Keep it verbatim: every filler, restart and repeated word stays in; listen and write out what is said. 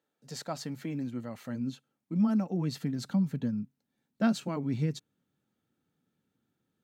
discussing feelings with our friends, we might not always feel as confident. That's why we're here to